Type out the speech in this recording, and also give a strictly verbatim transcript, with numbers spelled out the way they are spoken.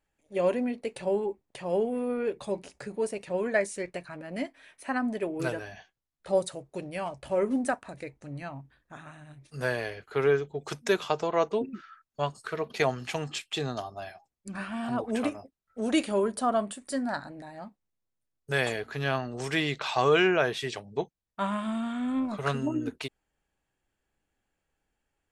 여름일 때 겨울, 겨울, 거기, 그곳에 겨울 날씨일 때 가면은 사람들이 오히려 네네. 더 적군요. 덜 혼잡하겠군요. 아, 네, 그리고 그때 가더라도 막 그렇게 엄청 춥지는 않아요. 아, 우리, 한국처럼. 우리 겨울처럼 춥지는 않나요? 네, 그냥 우리 가을 날씨 정도? 아, 그런 그건 느낌.